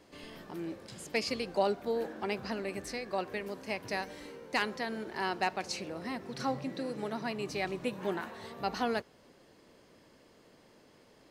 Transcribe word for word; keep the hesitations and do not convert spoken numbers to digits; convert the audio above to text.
Specially গল্প অনেক ভালো লেগেছে। গল্পের মধ্যে একটা টান টান ব্যাপার ছিল, হ্যাঁ, কোথাও কিন্তু মনে হয়নি যে আমি দেখব না বা ভালো লাগে।